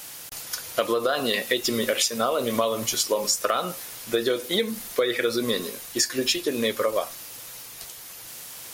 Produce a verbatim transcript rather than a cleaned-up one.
Обладание этими арсеналами малым числом стран дает им, по их разумению, исключительные права.